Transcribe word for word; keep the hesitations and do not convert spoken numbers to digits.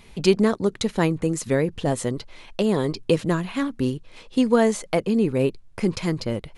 He did not look to find things very pleasant, and, if not happy, he was, at any rate, contented.